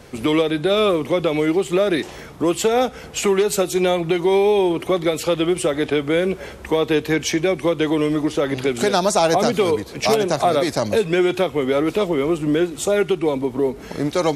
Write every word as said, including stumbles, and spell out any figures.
დოლარი და თქვა დამოიღოს ლარი, როცა სრულიად საწინააღმდეგო თქვა განცხადებებს აკეთებენ, თქვა ეთერში და თქვა ეკონომიკურ საკითხებზე. თქვენ ამას არ ეთანხმებით? არ ეთანხმებით ამას? ეს მე ვეთანხმები, არ ვეთანხმები, ამას მე საერთოდ ვამბობ, რომ იმიტომ რომ